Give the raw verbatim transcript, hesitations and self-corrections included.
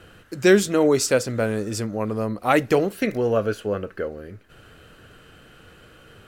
There's no way Stetson Bennett isn't one of them. I don't think Will Levis will end up going.